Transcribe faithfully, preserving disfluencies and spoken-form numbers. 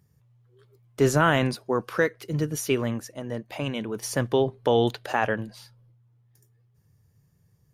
Designs were pricked into the ceilings and then painted with simple, bold patterns.